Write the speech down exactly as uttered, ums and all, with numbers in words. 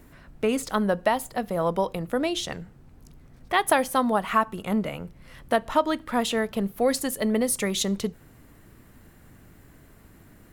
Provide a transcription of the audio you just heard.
based on the best available information. That's our somewhat happy ending, that public pressure can force this administration to